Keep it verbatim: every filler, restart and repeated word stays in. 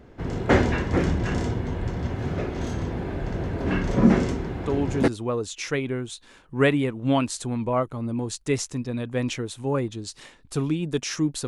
Soldiers as well as traders, ready at once to embark on the most distant and adventurous voyages, to lead the troops of